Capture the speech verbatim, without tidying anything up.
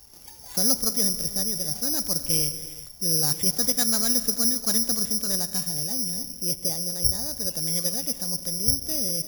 son los propios empresarios de la zona, porque las fiestas de carnaval les suponen el cuarenta por ciento de la caja del año, ¿eh? Y este año no hay nada, pero también es verdad que estamos pendientes,